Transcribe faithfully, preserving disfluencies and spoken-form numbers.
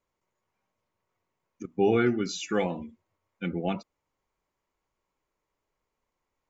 The boy was strong and wanted